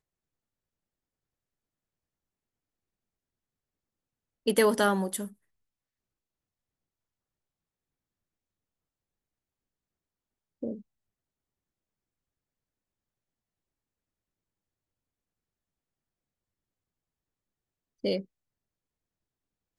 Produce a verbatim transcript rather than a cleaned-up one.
Y te gustaba mucho. Sí. Sí.